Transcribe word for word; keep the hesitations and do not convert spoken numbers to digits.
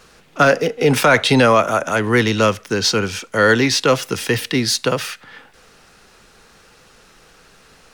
Uh, in fact, you know, I, I really loved the sort of early stuff, the fifties stuff.